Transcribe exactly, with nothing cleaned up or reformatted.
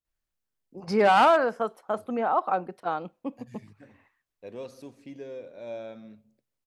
Ja, das hast hast du mir auch angetan. Ja, du hast so viele, ähm